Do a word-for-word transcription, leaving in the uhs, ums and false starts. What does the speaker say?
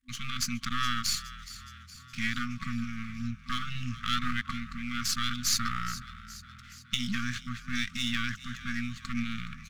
unas entradas que eran como un pan árabe con, con una salsa, y ya después y ya después pedimos como